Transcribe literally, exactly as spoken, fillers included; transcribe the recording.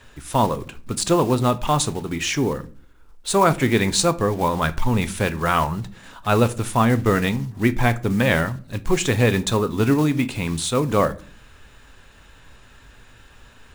followed, but still it was not possible to be sure. So after getting supper, while my pony fed round, I left the fire burning, repacked the mare, and pushed ahead until it literally became so dark